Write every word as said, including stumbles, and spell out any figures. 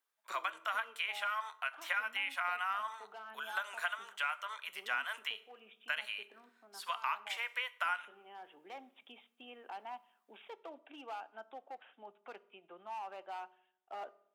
भवन्तः केषाम् अध्यादेशानाम् उल्लङ्घनं जातम् इति जानन्ति तर्हि स्व आक्षेपे तान्